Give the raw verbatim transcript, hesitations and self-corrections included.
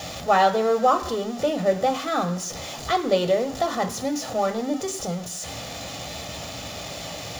While they were walking, they heard the hounds, and later the huntsman's horn in the distance.